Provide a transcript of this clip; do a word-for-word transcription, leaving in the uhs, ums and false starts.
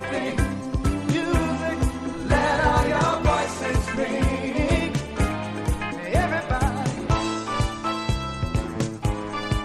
Music, let all your voices ring. Everybody.